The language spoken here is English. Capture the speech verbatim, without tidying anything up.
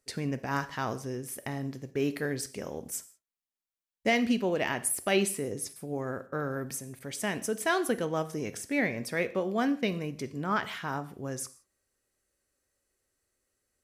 between the bathhouses and the bakers' guilds. Then people would add spices for herbs and for scent. So it sounds like a lovely experience, right? But one thing they did not have was